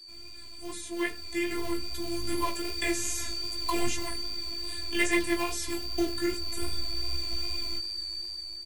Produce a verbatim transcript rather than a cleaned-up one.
On souhaite dès le retour de votre S conjoint les interventions occultes.